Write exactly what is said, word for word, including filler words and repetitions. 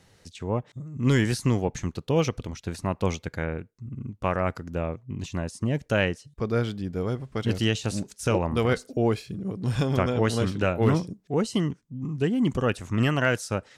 из-за чего. Ну и весну, в общем-то, тоже, потому что весна тоже такая пора, когда начинает снег таять. Подожди, давай по порядку. Это я сейчас в целом. Давай просто. Осень. Вот. Так, осень, да. Осень. Ну, осень, да я не против. Мне нравится